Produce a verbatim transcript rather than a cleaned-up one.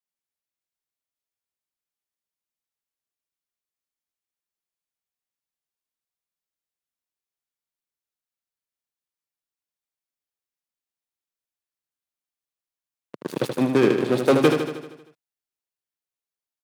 Bastante, bastante